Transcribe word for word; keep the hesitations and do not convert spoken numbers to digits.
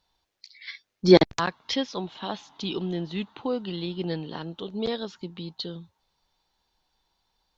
Die Antarktis umfasst die um den Südpol gelegenen Land- und Meeresgebiete.